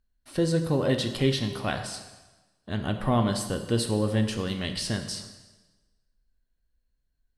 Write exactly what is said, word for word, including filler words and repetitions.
Physical education class, and I promise that this will eventually make sense.